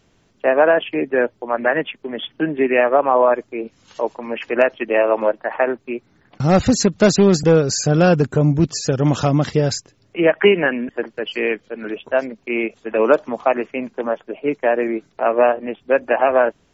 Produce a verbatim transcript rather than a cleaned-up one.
چې هغه راشي د قومندانۍ چې کومې ستونزې دي هغه موار کړي او کوم مشکلات چې دي هغه ورته حل کړي. حافظ صاحب تاسو اوس د سلا د کمبود سره مخامخ یاست؟ یقینا دلته چې په نورستان کې د دولت مخالفین کوم اصلاحي کاروي هغه نسبت د هغه